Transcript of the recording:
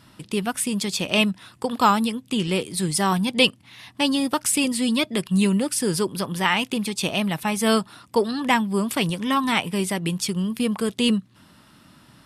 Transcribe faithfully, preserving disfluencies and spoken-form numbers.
Tiêm vaccine cho trẻ em cũng có những tỷ lệ rủi ro nhất định. Ngay như vaccine duy nhất được nhiều nước sử dụng rộng rãi tiêm cho trẻ em là Pfizer cũng đang vướng phải những lo ngại gây ra biến chứng viêm cơ tim.